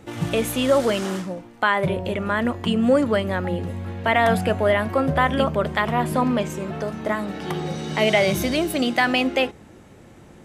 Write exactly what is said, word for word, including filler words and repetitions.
He sido buen hijo, padre, hermano y muy buen amigo, para los que podrán contarlo, y por tal razón me siento tranquilo, agradecido infinitamente